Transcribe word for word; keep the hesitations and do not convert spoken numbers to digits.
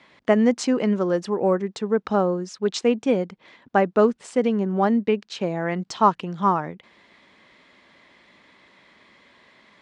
Then the two invalids were ordered to repose, which they did, by both sitting in one big chair and talking hard.